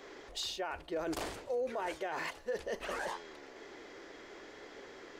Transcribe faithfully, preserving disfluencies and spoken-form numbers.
Shotgun. Oh my god.